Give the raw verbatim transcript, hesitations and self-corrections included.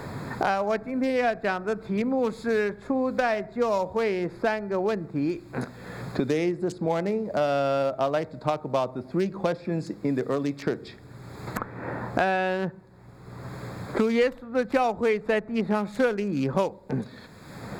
呃，我今天要讲的题目是初代教会三个问题。Today, this morning, uh, I'd like to talk about the three questions in the early church. 呃，主耶稣的教会在地上设立以后。